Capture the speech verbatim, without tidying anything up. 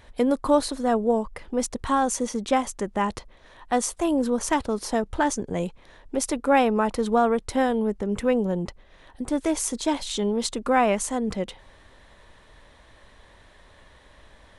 In the course of their walk, Mister Palliser suggested that, as things were settled so pleasantly, Mister Grey might as well return with them to England, and to this suggestion Mister Grey assented.